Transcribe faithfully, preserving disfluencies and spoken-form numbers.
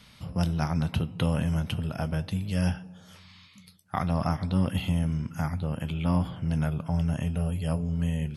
واللعنة الدائمة الأبدية على أعدائهم أعداء الله من الآن إلى يوم